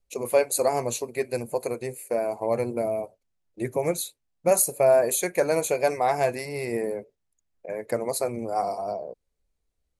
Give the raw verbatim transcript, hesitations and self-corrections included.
شوبيفاي بصراحة مشهور جدا الفترة دي في حوار ال- الاي كوميرس. بس فالشركة اللي أنا شغال معاها دي آه، كانوا مثلا